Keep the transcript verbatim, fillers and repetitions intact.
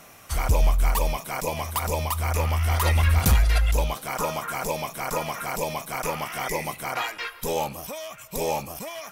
Caroma, caroma, caroma, caroma, caroma, caroma, caralho. Toma, caroma, caroma, caroma, caroma, caroma, caroma, caralho. Toma, toma.